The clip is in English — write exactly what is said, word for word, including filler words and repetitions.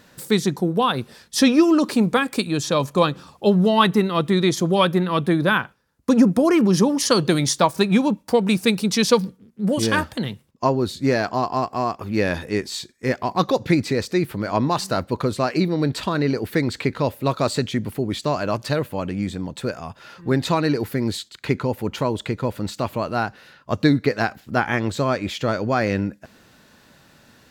physical way. So you're looking back at yourself going, oh, why didn't I do this or why didn't I do that? But your body was also doing stuff that you were probably thinking to yourself, what's yeah. happening? I was, yeah, I, I, I yeah, it's, it, I got P T S D from it. I must have, because like, even when tiny little things kick off, like I said to you before we started, I'm terrified of using my Twitter. Mm. When tiny little things kick off or trolls kick off and stuff like that, I do get that, that anxiety straight away. And